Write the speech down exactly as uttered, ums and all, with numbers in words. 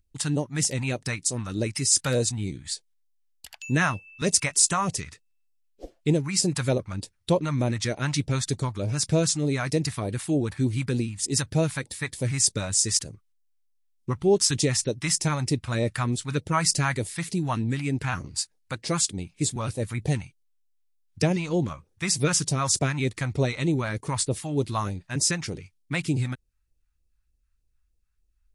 to not miss any updates on the latest Spurs news. Now, let's get started. In a recent development, Tottenham manager Ange Postecoglou has personally identified a forward who he believes is a perfect fit for his Spurs system. Reports suggest that this talented player comes with a price tag of fifty-one million pounds, but trust me, he's worth every penny. Dani Olmo, this versatile Spaniard can play anywhere across the forward line and centrally, making him